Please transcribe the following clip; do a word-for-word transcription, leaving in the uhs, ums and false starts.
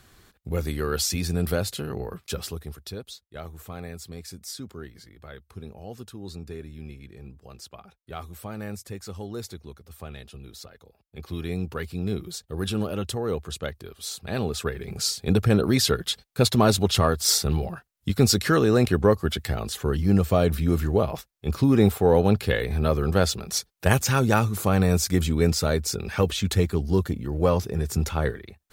Whether you're a seasoned investor or just looking for tips, Yahoo Finance makes it super easy by putting all the tools and data you need in one spot. Yahoo Finance takes a holistic look at the financial news cycle, including breaking news, original editorial perspectives, analyst ratings, independent research, customizable charts, and more. You can securely link your brokerage accounts for a unified view of your wealth, including four oh one k and other investments. That's how Yahoo Finance gives you insights and helps you take a look at your wealth in its entirety.